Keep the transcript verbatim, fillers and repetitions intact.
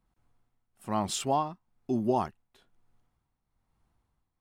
François Huart.